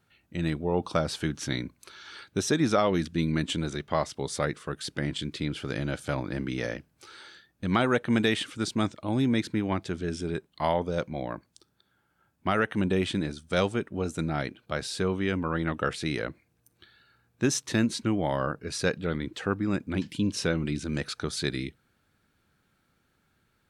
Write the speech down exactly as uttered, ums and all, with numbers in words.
in a world-class food scene. The city is always being mentioned as a possible site for expansion teams for the N F L and N B A. And my recommendation for this month only makes me want to visit it all that more. My recommendation is Velvet Was the Night by Silvia Moreno Garcia. This tense noir is set during the turbulent nineteen seventies in Mexico City,